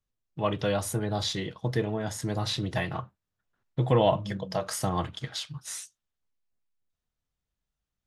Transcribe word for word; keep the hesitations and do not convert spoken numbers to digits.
割と安めだし、ホテルも安めだしみたいなところは結構たくさんある気がします。